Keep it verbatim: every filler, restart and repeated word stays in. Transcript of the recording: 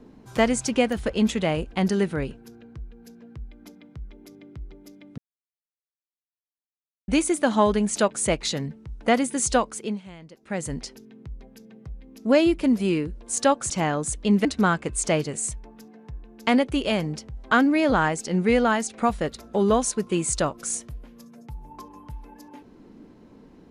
that is together for intraday and delivery. This is the holding stock section, that is the stocks in hand at present, where you can view stocks tails, invent market status, and at the end, unrealized and realized profit or loss with these stocks.